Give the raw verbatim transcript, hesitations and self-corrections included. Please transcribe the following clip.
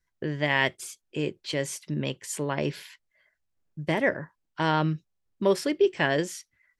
that it just makes life better. Um, mostly because